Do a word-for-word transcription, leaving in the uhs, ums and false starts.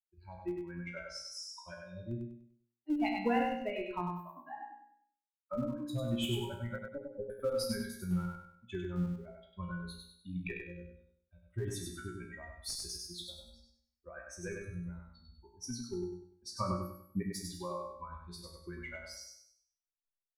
with how people interests quite early. Okay, where did they come from then? I'm not entirely sure. I think I, I first noticed them uh, during undergrad when I was you get a, a crazy recruitment drive of solicitors firms, right? So they were coming around and thought, this is cool. This kind of mixes well with my historical interests.